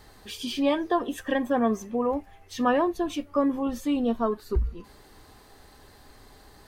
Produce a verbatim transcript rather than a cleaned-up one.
ściśniętą i skręconą z bólu, trzymającą się konwulsyjnie fałd sukni.